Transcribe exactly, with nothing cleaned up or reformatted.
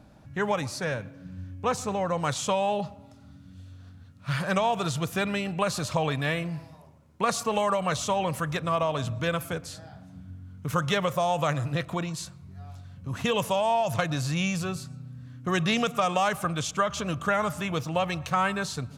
Hear what he said. Bless the Lord, O my soul, and all that is within me. Bless his holy name. Bless the Lord, O my soul, and forget not all his benefits, who forgiveth all thine iniquities, who healeth all thy diseases, who redeemeth thy life from destruction, who crowneth thee with loving kindness and